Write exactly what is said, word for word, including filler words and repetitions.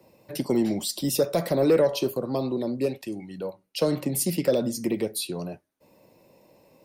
come i muschi si attaccano alle rocce formando un ambiente umido, ciò intensifica la disgregazione.